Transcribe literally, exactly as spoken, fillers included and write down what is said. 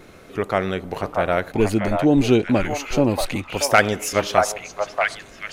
lokalnych bohaterach. Prezydent Łomży Mariusz Chrzanowski. Powstaniec warszawski.